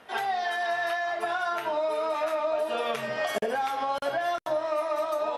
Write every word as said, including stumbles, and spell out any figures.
Ram Ram